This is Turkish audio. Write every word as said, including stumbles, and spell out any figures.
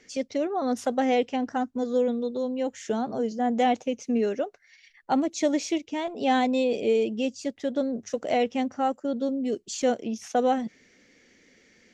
yatıyorum ama sabah erken kalkma zorunluluğum yok şu an. O yüzden dert etmiyorum. Ama çalışırken yani e, geç yatıyordum, çok erken kalkıyordum. Yo- şa- Sabah